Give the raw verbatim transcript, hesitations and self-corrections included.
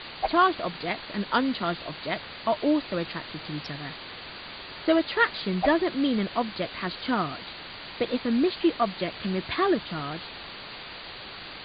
Charged objects and uncharged objects are also attracted to each other. So attraction doesn't mean an object has charge, but if a mystery object can repel a charge,